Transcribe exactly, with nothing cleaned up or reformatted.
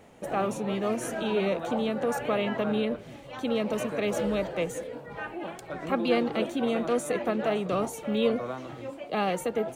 Estados Unidos y quinientos cuarenta mil quinientos tres muertes. También quinientos setenta y dos mil